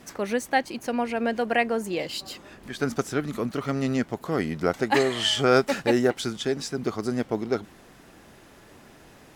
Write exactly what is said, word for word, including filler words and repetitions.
skorzystać i co możemy dobrego zjeść. Wiesz, ten spacerownik, on trochę mnie niepokoi, dlatego że ja przyzwyczajony jestem do chodzenia po ogrodach